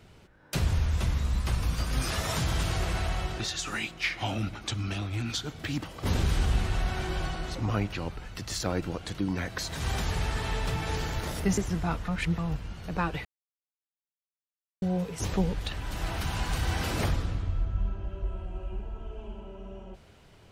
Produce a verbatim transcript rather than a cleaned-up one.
This is Reach, home to millions of people. It's my job to decide what to do next. This isn't about Rochambeau, about who war is fought.